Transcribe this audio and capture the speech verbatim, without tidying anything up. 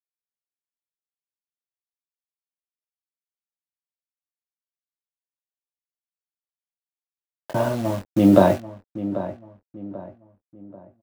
啊，明白，明白，明白，明白。